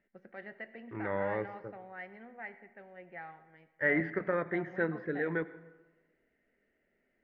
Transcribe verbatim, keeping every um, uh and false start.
Você pode até pensar, ah, Nossa, nossa, online não vai ser tão legal, mas é isso que eu nossa, tava dá pensando. muito Você leu certo. meu,